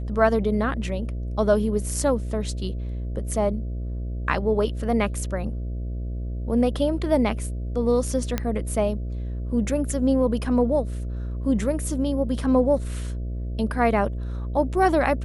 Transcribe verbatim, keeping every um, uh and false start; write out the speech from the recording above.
The brother did not drink, although he was so thirsty, but said, "I will wait for the next spring." When they came to the next, the little sister heard it say, "Who drinks of me will become a wolf. Who drinks of me will become a wolf," and cried out, "Oh, brother, I